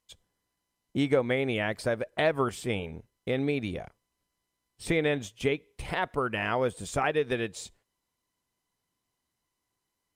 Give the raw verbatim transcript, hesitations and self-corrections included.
egomaniacs I've ever seen in media. C N N's Jake Tapper now has decided that it's